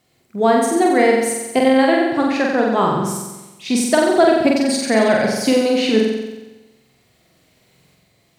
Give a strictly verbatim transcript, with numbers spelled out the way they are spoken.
once in the ribs, and another to puncture her lungs. She stumbled out of Picton's trailer, assuming she was